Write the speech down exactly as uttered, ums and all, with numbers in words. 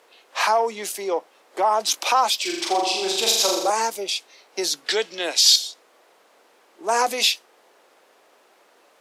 how you feel. God's posture towards you is just to lavish his goodness. Lavish